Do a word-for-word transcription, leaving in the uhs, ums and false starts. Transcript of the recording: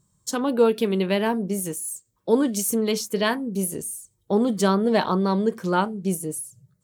Yaşama görkemini veren biziz. Onu cisimleştiren biziz. Onu canlı ve anlamlı kılan biziz.